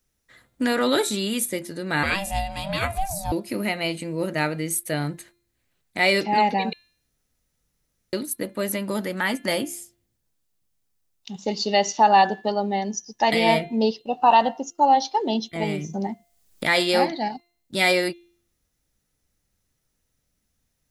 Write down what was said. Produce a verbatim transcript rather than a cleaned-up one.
Neurologista e tudo mais. Ele nem me avisou que o remédio engordava desse tanto. Aí eu, no primeiro, Cara, depois eu engordei mais dez. se ele tivesse falado, pelo menos, tu estaria É, meio que preparada psicologicamente pra é. isso, né? E aí eu, Cara, e aí eu